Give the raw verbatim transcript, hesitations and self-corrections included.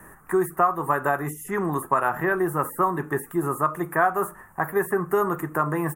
que o Estado vai dar estímulos para a realização de pesquisas aplicadas, acrescentando que também